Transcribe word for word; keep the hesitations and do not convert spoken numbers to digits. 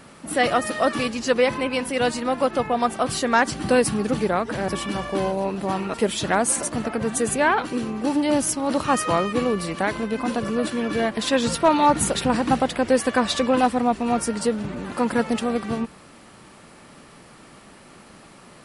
Więcej osób odwiedzić, żeby jak najwięcej rodzin mogło tą pomoc otrzymać. To jest mój drugi rok. W zeszłym roku byłam pierwszy raz. Skąd taka decyzja? Głównie z powodu hasła. Lubię ludzi, tak? Lubię kontakt z ludźmi, lubię szerzyć pomoc. Szlachetna paczka to jest taka szczególna forma pomocy, gdzie konkretny człowiek